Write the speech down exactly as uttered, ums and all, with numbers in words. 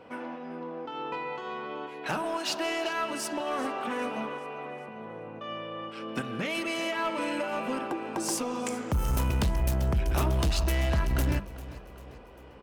I wish that I was more clever, then maybe our love would soar. I wish that I could